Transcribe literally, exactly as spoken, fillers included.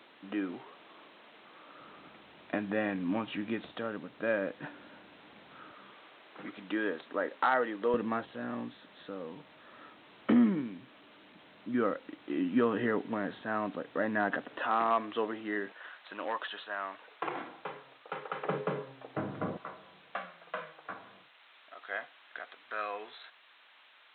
do. And then once you get started with that, you can do this. Like, I already loaded my sounds, so you're you'll hear when it sounds. Like right now I got the toms over here. It's an orchestra sound. Okay, got the bells.